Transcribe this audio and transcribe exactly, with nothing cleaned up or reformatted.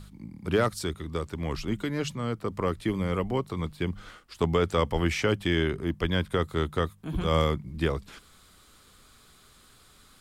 реакция, когда ты можешь. И, конечно, это проактивная работа над тем, чтобы это оповещать и, и понять, как, как uh-huh. куда делать.